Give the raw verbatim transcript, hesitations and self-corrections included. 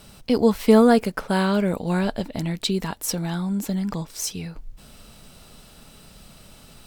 It will feel like a cloud or aura of energy that surrounds and engulfs you.